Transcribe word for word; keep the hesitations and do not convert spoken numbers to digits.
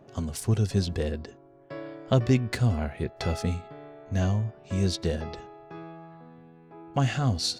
on the foot of his bed. A big car hit Tuffy. Now he is dead. My house